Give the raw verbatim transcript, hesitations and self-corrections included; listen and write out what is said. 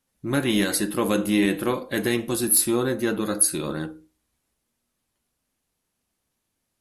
Maria si trova dietro ed è in posizione di adorazione.